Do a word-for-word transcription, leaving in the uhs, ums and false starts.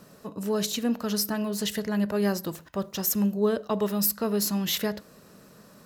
właściwym korzystaniu z zaświetlania pojazdów. Podczas mgły obowiązkowe są światła